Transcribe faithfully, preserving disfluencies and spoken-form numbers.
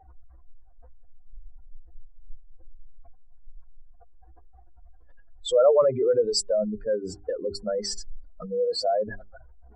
So I don't want to get rid of this stone because it looks nice on the other side.